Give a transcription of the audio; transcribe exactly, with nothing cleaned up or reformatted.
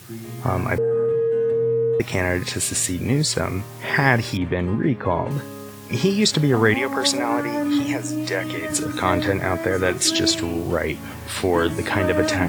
Um, I the candidate to succeed Newsom had he been recalled. He used to be a radio personality. He has decades of content out there that's just right for the kind of attack